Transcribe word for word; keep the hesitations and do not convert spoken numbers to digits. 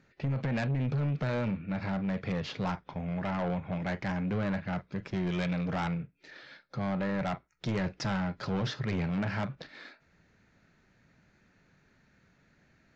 ที่มาเป็นแอดมินเพิ่มเติมนะครับในเพจหลักของเราของรายการด้วยนะครับก็คือ Learn and Run ก็ได้รับเกียรติจากโค้ชเหรียญนะครับ